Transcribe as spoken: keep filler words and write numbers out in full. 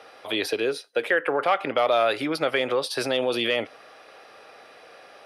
obvious it is. The character we're talking about, uh, he was an evangelist. His name was Evangelist.